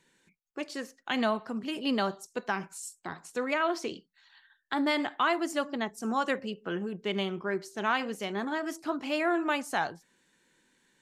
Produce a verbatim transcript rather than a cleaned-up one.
which is, I know, completely nuts, but that's that's the reality. And then I was looking at some other people who'd been in groups that I was in, and I was comparing myself.